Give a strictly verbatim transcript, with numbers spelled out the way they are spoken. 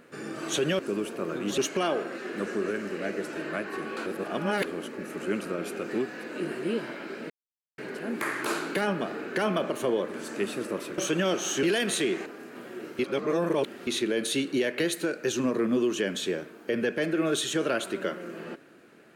Senyor, que d'ús televisió. Sisplau. No podem donar aquesta imatge. Amb les confusions de l'Estatut. I la Lliga. Calma, calma, per favor. Les queixes del sector. Senyors, silenci. I, I silenci. I aquesta és una reunió d'urgència. Hem de prendre una decisió dràstica.